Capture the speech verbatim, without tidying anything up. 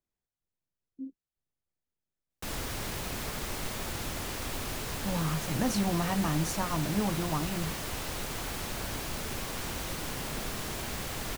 哇塞，那其实我们还蛮像的，因为我觉得网页